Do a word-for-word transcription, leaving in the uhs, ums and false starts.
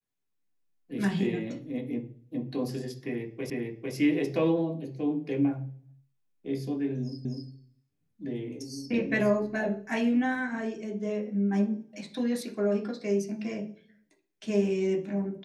Este, imagínate. eh, eh, entonces, este, pues, eh, pues sí, es todo un, es todo un tema eso del, de, Sí, de las... pero eh, hay una, hay, eh, de- hay estudios psicológicos que dicen que, que de pronto